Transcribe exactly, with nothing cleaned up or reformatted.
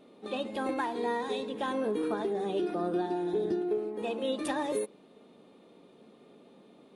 They don't buy like the gamu kwa gai kola. They be toys.